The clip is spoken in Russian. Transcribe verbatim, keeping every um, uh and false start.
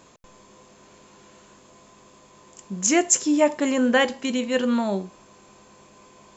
детский я календарь перевернул